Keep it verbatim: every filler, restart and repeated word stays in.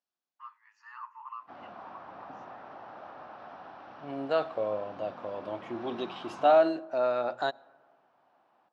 Mmh, d'accord, d'accord. Donc une boule de cristal, heu, un